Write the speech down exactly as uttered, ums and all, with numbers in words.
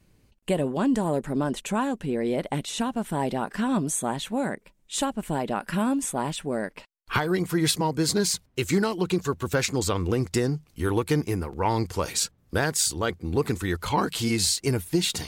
Get a one dollar per month trial period at shopify.com slash work. Shopify.com slash work. Hiring for your small business? If you're not looking for professionals on LinkedIn, you're looking in the wrong place. That's like looking for your car keys in a fish tank.